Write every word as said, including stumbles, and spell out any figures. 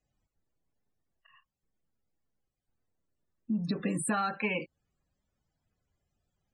Yo pensaba que